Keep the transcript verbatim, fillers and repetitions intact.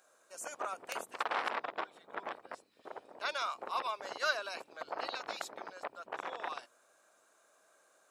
ja sõbrad teistest klubidest. Täna avame Jõelehtmel neljateistkümnendat hooaega.